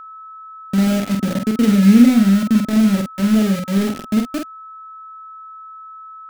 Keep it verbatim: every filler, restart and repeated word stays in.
فهتبقى فكرة جميلة إن احنا فعلا نتجنب اللي هو الأماكن